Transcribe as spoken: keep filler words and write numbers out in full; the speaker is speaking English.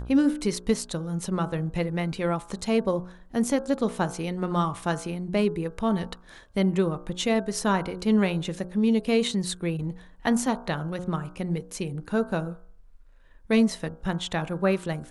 He moved his pistol and some other impedimenta off the table, and set Little Fuzzy and Mamma Fuzzy and Baby upon it, then drew up a chair beside it in range of the communication screen, and sat down with Mike and Mitzi and Coco. Rainsford punched out a wavelength